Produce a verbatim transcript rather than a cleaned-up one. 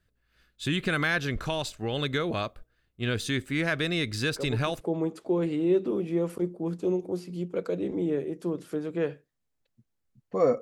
So you can imagine costs will only go up. You know, so if you have any existing health... Ficou muito corrido, o dia foi curto, eu não consegui ir pra academia. E tu, tu fez o quê? Pô,